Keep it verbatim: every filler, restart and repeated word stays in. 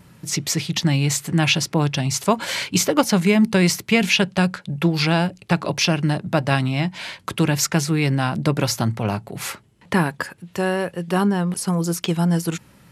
psychicznej jest nasze społeczeństwo. I z tego, co wiem, to jest pierwsze tak duże, tak obszerne badanie, które wskazuje na dobrostan Polaków. Tak, te dane są uzyskiwane z różnych